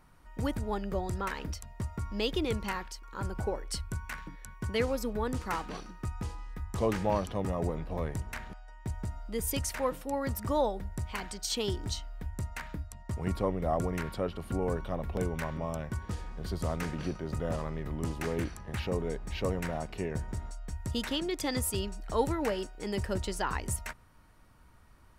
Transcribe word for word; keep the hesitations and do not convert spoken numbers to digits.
with one goal in mind: make an impact on the court. There was one problem. Coach Barnes told me I wouldn't play. The six foot four forward's goal had to change. When he told me that I wouldn't even touch the floor, it kind of played with my mind. And since I need to get this down, I need to lose weight and show that, show him that I care. He came to Tennessee overweight in the coach's eyes.